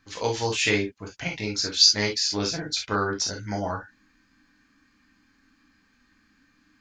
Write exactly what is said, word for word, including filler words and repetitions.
of oval shape with paintings of snakes, lizards, birds, and more.